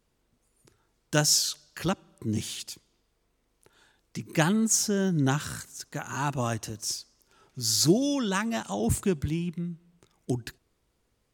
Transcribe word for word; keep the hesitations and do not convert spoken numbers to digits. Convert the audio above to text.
Das klappt nicht. Die ganze Nacht gearbeitet, so lange aufgeblieben und